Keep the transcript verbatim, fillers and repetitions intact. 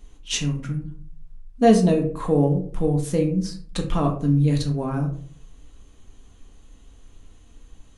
Children, there's no call, poor things, to part them yet awhile.